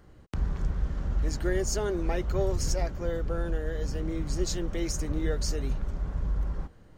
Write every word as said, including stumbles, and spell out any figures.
His grandson, Michael Sackler Berner, is a musician based in New York City.